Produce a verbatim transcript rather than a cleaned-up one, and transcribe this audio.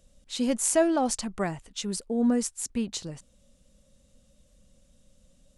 She had so lost her breath that she was almost speechless.